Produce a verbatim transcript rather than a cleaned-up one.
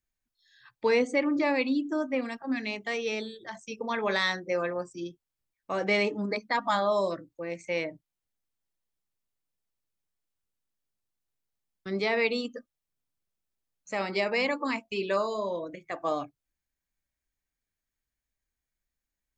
Puede ser un llaverito de una camioneta y él así como al volante o algo así. O de un destapador, puede ser. Un llaverito, o sea, un llavero con estilo destapador.